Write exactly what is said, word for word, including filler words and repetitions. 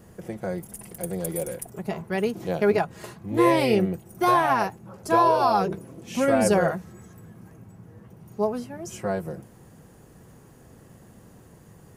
I think I, I think I get it. Okay, ready? Yeah. Here we go. Name, Name that dog, dog. Bruiser. Shriver. What was yours? Shriver.